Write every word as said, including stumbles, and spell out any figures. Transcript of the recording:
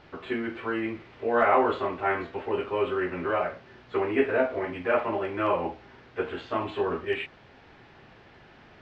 two, three, four hours sometimes before the clothes are even dry. So when you get to that point, you definitely know that there's some sort of issue.